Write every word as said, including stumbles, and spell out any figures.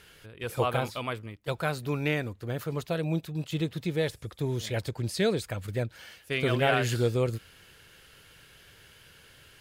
Esse é lado caso, é o mais bonito. É o caso do Neno, que também foi uma história muito, muito gira que tu tiveste, porque tu chegaste a conhecê-lo, este cabo-verdiano, extraordinário jogador de...